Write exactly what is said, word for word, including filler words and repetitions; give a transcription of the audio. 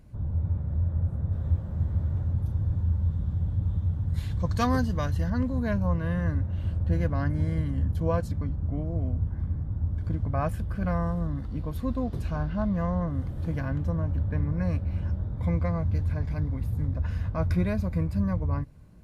걱정하지 마세요. 한국에서는 되게 많이 좋아지고 있고, 그리고 마스크랑 이거 소독 잘 하면 되게 안전하기 때문에 건강하게 잘 다니고 있습니다. 아, 그래서 괜찮냐고 많이